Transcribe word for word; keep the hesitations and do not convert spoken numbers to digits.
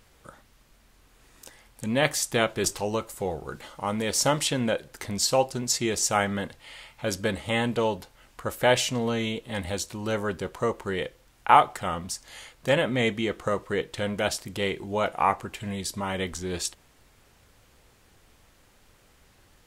The next step is to look forward. On the assumption that the consultancy assignment has been handled professionally and has delivered the appropriate outcomes, then it may be appropriate to investigate what opportunities might exist